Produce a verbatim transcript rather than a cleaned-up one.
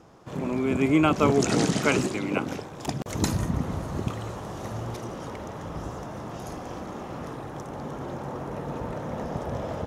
この上で日向ぼっこをしっかりしてみな。